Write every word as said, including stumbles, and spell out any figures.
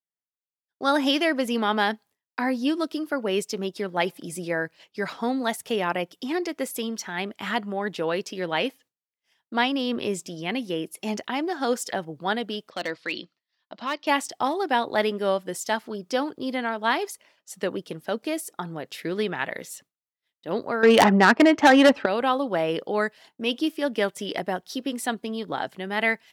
Well, hey there, busy mama. Are you looking for ways to make your life easier, your home less chaotic, and at the same time add more joy to your life? My name is Deanna Yates, and I'm the host of Wanna Be Clutter Free, a podcast all about letting go of the stuff we don't need in our lives so that we can focus on what truly matters. Don't worry, I'm not going to tell you to throw it all away or make you feel guilty about keeping something you love, no matter